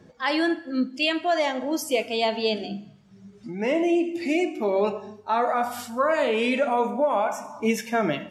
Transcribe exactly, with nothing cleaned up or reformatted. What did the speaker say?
Hay un tiempo de angustia que ya viene. Many people are afraid of what is coming.